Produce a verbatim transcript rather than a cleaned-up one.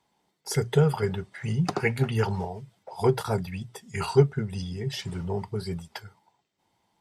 Cette œuvre est depuis régulièrement retraduite et republiée chez de nombreux éditeurs.